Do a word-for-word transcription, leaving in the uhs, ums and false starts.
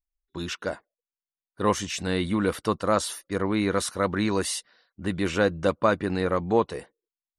Пышка. Крошечная Юля в тот раз впервые расхрабрилась добежать до папиной работы,